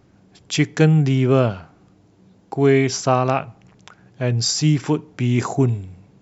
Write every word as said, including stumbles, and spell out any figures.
Chicken Liver Kueh Salat and seafood Bee Hoon